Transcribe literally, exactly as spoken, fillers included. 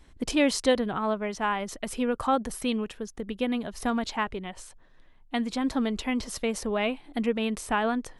The tears stood in Oliver's eyes as he recalled the scene which was the beginning of so much happiness, and the gentleman turned his face away and remained silent